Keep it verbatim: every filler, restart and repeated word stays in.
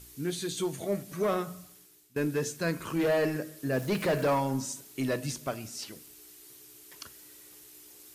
ne se sauveront point d'un destin cruel, la décadence et la disparition.